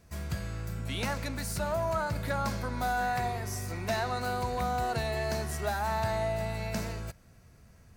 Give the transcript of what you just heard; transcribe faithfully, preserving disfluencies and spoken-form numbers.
The end can be so uncompromised, I never know what it's like.